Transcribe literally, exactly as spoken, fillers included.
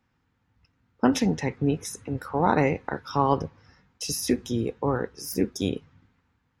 Punching techniques in karate are called "tsuki" or "zuki".